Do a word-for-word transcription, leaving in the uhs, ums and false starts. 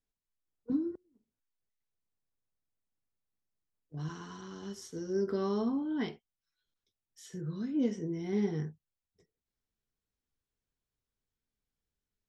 うん。わあ、すごい。すごいですね。